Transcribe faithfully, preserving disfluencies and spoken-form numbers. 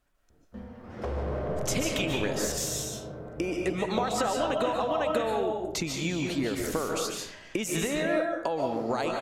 Taking risks. Marcel, I want to go. I want to go to you here first. Is there a right